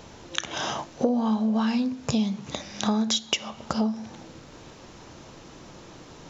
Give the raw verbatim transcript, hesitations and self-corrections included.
Or why did not Job go?